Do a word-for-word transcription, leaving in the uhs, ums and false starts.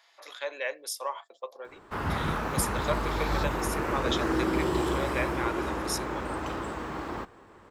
الخيال العلمي الصراحة في الفترة دي، بس دخلت الفيلم ده في السينما علشان تجربة الخيال العلمي عادةً في السينما.